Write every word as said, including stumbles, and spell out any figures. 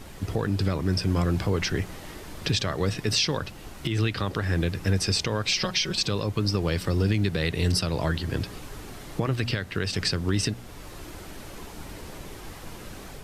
important developments in modern poetry. To start with, it's short, easily comprehended, and its historic structure still opens the way for living debate and subtle argument. One of the characteristics of recent